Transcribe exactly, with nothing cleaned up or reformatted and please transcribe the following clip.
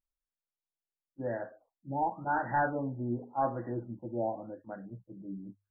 Yeah, not not having the obligation to go out and make money would be